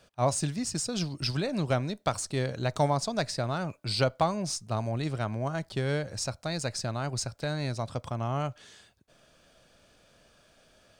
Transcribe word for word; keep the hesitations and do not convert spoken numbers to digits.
Alors, Sylvie, c'est ça, je, je voulais nous ramener parce que la convention d'actionnaires, je pense, dans mon livre à moi, que certains actionnaires ou certains entrepreneurs